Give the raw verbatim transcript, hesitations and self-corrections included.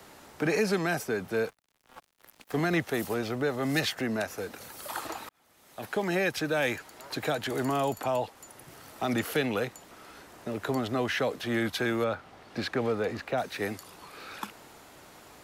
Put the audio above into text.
But it is a method that, for many people, is a bit of a mystery method. I've come here today to catch up with my old pal, Andy Findlay. It'll come as no shock to you to uh, discover that he's catching.